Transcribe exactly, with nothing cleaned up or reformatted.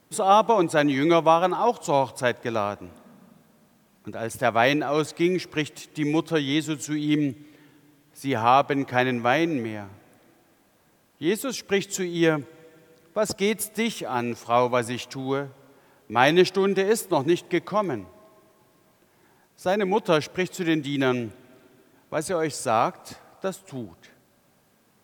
Jesus aber und seine Jünger waren auch zur Hochzeit geladen. Und als der Wein ausging, spricht die Mutter Jesu zu ihm: Sie haben keinen Wein mehr. Jesus spricht zu ihr: Was geht's dich an, Frau, was ich tue? Meine Stunde ist noch nicht gekommen. Seine Mutter spricht zu den Dienern: Was er euch sagt, das tut.